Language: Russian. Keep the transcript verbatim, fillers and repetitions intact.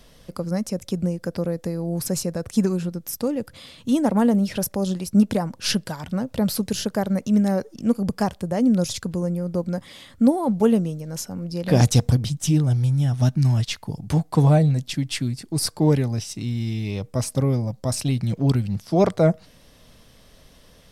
знаете, откидные, которые ты у соседа откидываешь вот этот столик, и нормально на них расположились. Не прям шикарно, прям супер шикарно, именно, ну, как бы карта, да, немножечко было неудобно, но более-менее на самом деле. Катя победила меня в одну очко, буквально чуть-чуть ускорилась и построила последний уровень форта.